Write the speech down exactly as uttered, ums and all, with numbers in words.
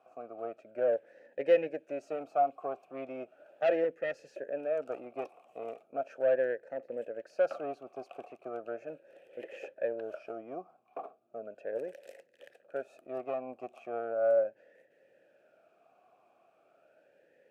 definitely the way to go. Again, you get the same Soundcore three D audio processor in there, but you get a much wider complement of accessories with this particular version, which I will show you momentarily. Of course, you again get your uh,